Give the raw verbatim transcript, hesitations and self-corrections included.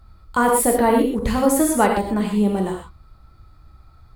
आज सकाळी उठावंसंच वाटत नाहीये मला.